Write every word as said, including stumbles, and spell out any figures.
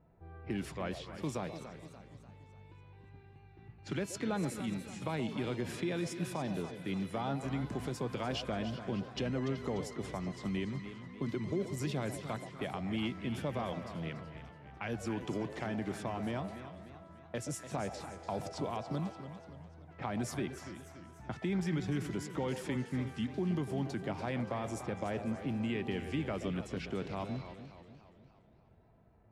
hilfreich zur Seite. Zuletzt gelang es ihnen, zwei ihrer gefährlichsten Feinde, den wahnsinnigen Professor Dreistein und General Ghost, gefangen zu nehmen und im Hochsicherheitstrakt der Armee in Verwahrung zu nehmen. Also droht keine Gefahr mehr? Es ist Zeit, aufzuatmen? Keineswegs. Nachdem sie mit Hilfe des Goldfinken die unbewohnte Geheimbasis der beiden in Nähe der Vega-Sonne zerstört haben,